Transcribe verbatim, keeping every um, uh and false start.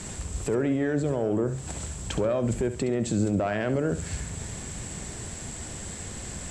thirty years and older, twelve to fifteen inches in diameter.